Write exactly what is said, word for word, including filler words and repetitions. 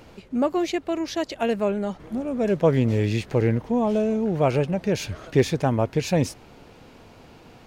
Mogą się poruszać, ale wolno. No rowery powinny jeździć po rynku, ale uważać na pieszych. Pieszy tam ma pierwszeństwo.